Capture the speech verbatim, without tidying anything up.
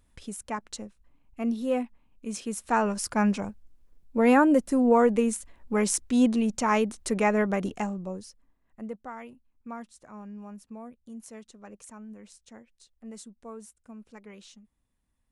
his captive, and here is his fellow scoundrel. Whereon the two worthies were speedily tied together by the elbows, and the party marched on once more in search of Alexander's church and the supposed conflagration.